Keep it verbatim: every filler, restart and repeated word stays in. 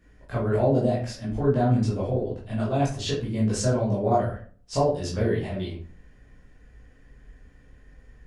covered all the decks, and poured down into the hold, and at last the ship began to settle in the water. Salt is very heavy.